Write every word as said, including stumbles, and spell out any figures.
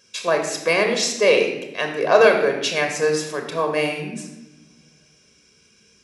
like Spanish steak and the other good chances for ptomaines.